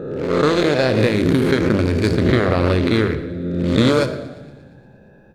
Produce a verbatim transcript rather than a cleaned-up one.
That day, two fishermen had disappeared on Lake Erie.